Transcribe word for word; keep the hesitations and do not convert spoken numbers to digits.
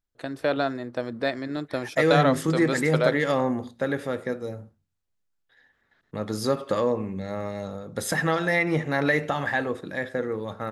كان فعلا انت متضايق منه، انت مش ايوه، هي هتعرف المفروض يبقى تنبسط في ليها الاكل. طريقة مختلفة كده. ما بالظبط اه ما- بس احنا قلنا يعني احنا هنلاقي طعم حلو في الاخر